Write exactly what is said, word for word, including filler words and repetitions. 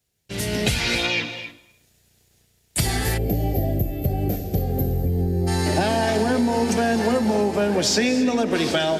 We're moving, we're moving. We're seeing the Liberty Bell.